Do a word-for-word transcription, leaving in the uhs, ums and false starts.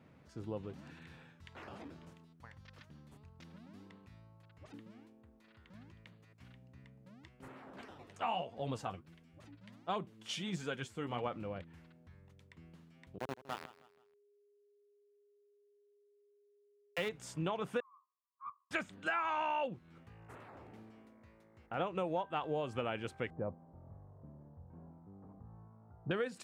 This is lovely. Oh, almost had him. Oh, Jesus, I just threw my weapon away. It's not a thing. Just, no! I don't know what that was that I just picked up. There is